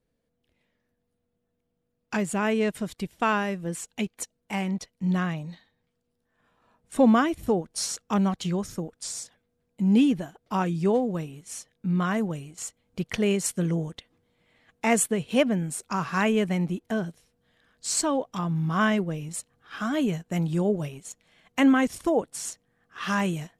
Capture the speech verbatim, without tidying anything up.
Isaiah fifty-five, verse eight and nine. For my thoughts are not your thoughts, neither are your ways my ways, declares the Lord. As the heavens are higher than the earth, so are my ways higher than your ways, and my thoughts higher